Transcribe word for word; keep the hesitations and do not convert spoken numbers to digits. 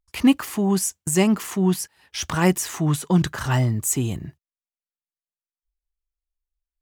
Knickfuß, Senkfuß, Spreizfuß und Krallenzehen.